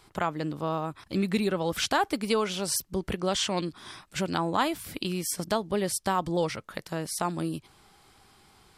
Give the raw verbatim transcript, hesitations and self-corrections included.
отправлен в... эмигрировал в Штаты, где уже был приглашен в журнал Life и создал более ста обложек. Это самый